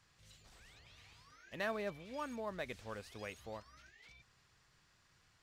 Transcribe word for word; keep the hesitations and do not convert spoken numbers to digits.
And now we have one more Mega Tortoise to wait for.